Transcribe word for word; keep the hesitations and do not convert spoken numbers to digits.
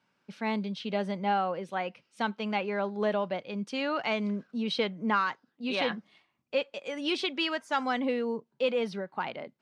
friend and she doesn't know is like something that you're a little bit into, and you should not, you yeah. should, it, it, you should be with someone who it is requited.